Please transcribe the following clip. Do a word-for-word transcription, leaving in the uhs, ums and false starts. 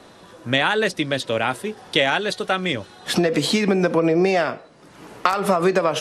Με άλλες τιμές στο ράφι και άλλες στο ταμείο. Στην επιχείρηση με την επωνυμία ΑΒ